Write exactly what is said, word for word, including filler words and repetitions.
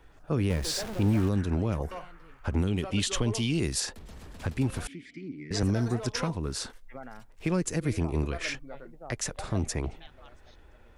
Oh yes, he knew London well. Had known it these twenty years. Had been for fifteen years a member of the Travellers. He liked everything English, except hunting.